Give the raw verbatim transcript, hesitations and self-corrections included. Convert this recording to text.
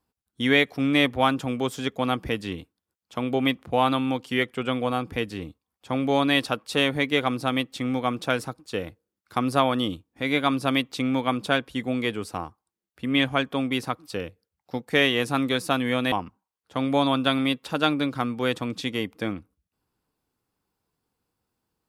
이외 국내 보안 정보 수집 권한 폐지, 정보 및 보안 업무 기획 조정 권한 폐지, 정보원의 자체 회계 감사 및 직무 감찰 삭제, 감사원이 회계 감사 및 직무 감찰 비공개 조사, 비밀 활동비 삭제, 국회 예산결산위원회 포함, 정보원 원장 및 차장 등 간부의 정치 개입 등